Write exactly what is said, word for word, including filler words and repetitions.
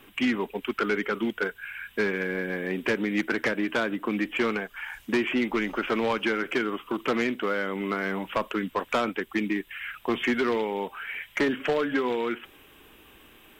con tutte le ricadute eh, in termini di precarietà, di condizione dei singoli in questa nuova gerarchia dello sfruttamento è un, è un fatto importante, quindi considero che il foglio il